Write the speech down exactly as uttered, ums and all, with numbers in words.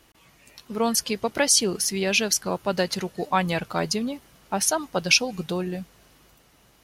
Вронский попросил Свияжского подать руку Анне Аркадьевне, а сам подошел к Долли.